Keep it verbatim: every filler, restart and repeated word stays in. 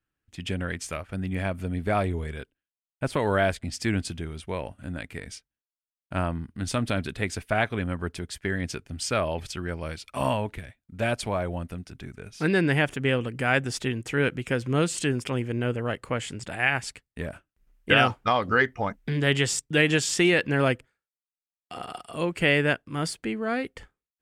to generate stuff, and then you have them evaluate it. That's what we're asking students to do as well in that case. Um, and sometimes it takes a faculty member to experience it themselves to realize, oh, okay, that's why I want them to do this. And then they have to be able to guide the student through it, because most students don't even know the right questions to ask. Yeah. You yeah. know? No, great point. And they just, they just see it and they're like, uh, okay, that must be right.